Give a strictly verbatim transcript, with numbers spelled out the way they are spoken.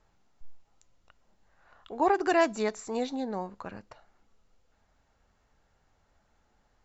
город городец нижний новгород